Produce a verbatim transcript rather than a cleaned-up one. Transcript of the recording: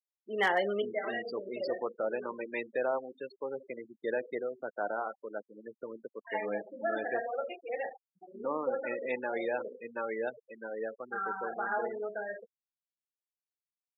Y nada, es insoportable, no me, me he enterado de muchas cosas que ni siquiera quiero sacar a, a colación en este momento porque no es, no es el, no, en, en Navidad, en Navidad, en Navidad cuando ah, se